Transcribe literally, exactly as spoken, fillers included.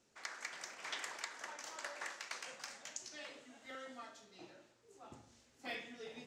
Thank you very much, Anita. Thank you, ladies.